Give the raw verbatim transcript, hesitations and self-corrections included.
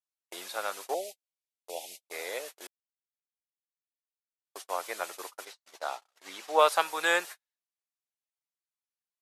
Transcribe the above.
인사 나누고 뭐 함께 소소하게 나누도록 하겠습니다. 이 부와 삼 부는